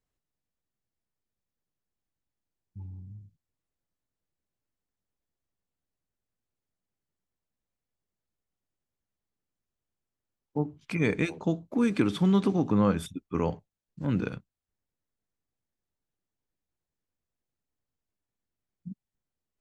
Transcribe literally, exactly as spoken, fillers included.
うん。かっけえ。え、かっこいいけど、そんな高くないスープラ。なんで？